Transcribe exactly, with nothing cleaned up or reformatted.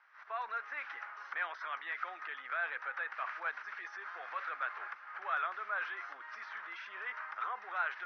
Port nautique. Mais on se rend bien compte que l'hiver est peut-être parfois difficile pour votre bateau. Toile endommagée ou tissu déchiré, rembourrage de